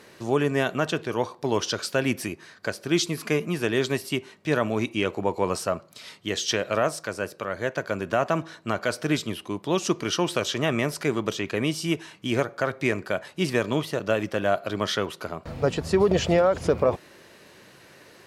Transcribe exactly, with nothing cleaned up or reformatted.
Зволеныя на чатырох плошчах сталіцы – Кастрычніцкай, Незалежнасці, Перамогі і Якуба Коласа. Яшчэ раз сказаць пра гэта кандыдатам на Кастрычніцкую плошчу прыйшоў старшыня Менскай выбарчай камісіі Ігор Карпенко і звярнуўся да Віталя Рымашэўскага. Значит, сегодняшняя акция проходит.